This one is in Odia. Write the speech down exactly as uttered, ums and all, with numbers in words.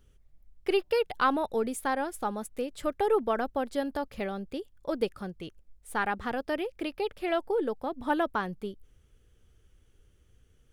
କ୍ରିକେଟ୍ ଆମ ଓଡ଼ିଶାର ସମସ୍ତେ ଛୋଟରୁ ବଡ଼ ପର୍ଯ୍ୟନ୍ତ ଖେଳନ୍ତି ଓ ଦେଖନ୍ତି । ସାରା ଭାରତରେ କ୍ରିକେଟ୍ ଖେଳକୁ ଲୋକ ଭଲ ପାଆନ୍ତି ।